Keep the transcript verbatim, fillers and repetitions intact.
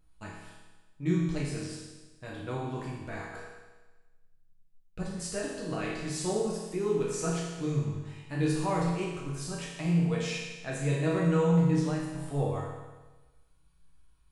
life, new places, and no looking back. But instead of delight, his soul was filled with such gloom, and his heart ached with such anguish as he had never known in his life before.